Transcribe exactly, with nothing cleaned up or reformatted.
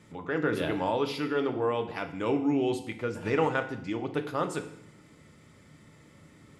Well, grandparents yeah. give them all the sugar in the world, have no rules because they don't have to deal with the consequences.